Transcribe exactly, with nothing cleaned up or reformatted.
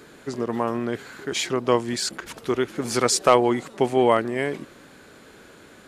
z normalnych środowisk, w których wzrastało ich powołanie.